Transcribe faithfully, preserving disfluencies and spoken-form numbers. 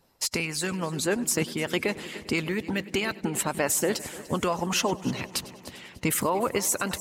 Die siebenundsiebzigjährige, die Lüd mit Derten verwesselt und darum Schoten hat. Die Frau ist an